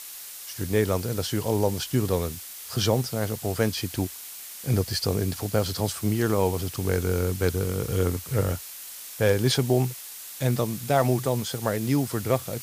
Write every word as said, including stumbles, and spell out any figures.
stuurt Nederland en dan sturen alle landen sturen dan een gezant naar zo'n conventie toe. En dat is dan in volgens mij was het Hans van Mierlo was het toen bij de bij de uh, uh, bij Lissabon. En dan daar moet dan zeg maar een nieuw verdrag uit